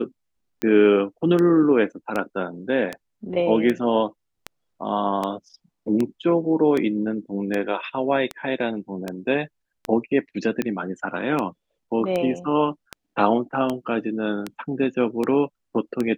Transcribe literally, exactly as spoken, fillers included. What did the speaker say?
그 호놀룰루에서 살았었는데 네. 거기서 어, 동쪽으로 있는 동네가 하와이 카이라는 동네인데 거기에 부자들이 많이 살아요. 네. 거기서 다운타운까지는 상대적으로 교통의